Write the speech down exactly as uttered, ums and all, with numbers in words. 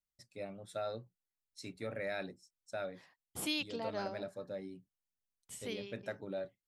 que han usado sitios reales, ¿sabes? Sí, Y yo tomarme claro, la foto allí. Sería sí. espectacular.